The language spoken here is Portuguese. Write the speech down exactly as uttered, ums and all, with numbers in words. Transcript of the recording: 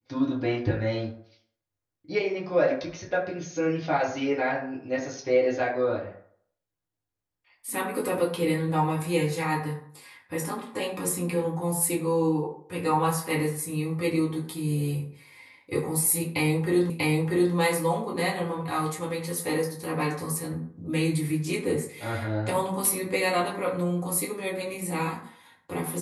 Tudo bem também. E aí, Nicole, o que que você está pensando em fazer na- nessas férias agora? Sabe que eu tava querendo dar uma viajada? Faz tanto tempo assim que eu não consigo pegar umas férias assim, em um período que eu consigo, é em um período, é em um período mais longo, né? Normal- ah, Ultimamente as férias do trabalho estão sendo meio divididas, então Aham. eu não consigo pegar nada pra, não consigo me organizar para